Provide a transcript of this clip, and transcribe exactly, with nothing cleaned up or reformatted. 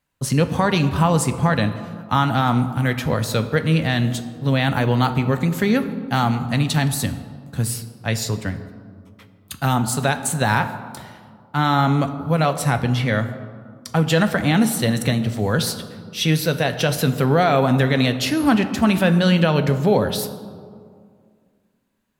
Senior parting policy pardon on um, on her tour. So Brittany and Luann, I will not be working for you um, anytime soon because I still drink. Um, so that's that. Um, what else happened here? Oh, Jennifer Aniston is getting divorced. She was with that Justin Theroux, and they're getting a two hundred twenty-five million dollars divorce.